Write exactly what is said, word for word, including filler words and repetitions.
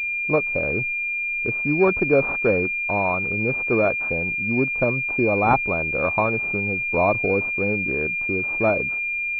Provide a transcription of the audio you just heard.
Look, Harry, if you were to go straight on in this direction, you would come to a Laplander harnessing his broad-horsed reindeer to his sledge.